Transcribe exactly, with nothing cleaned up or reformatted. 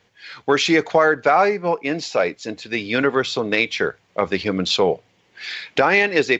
where she acquired valuable insights into the universal nature of the human soul. Diane is a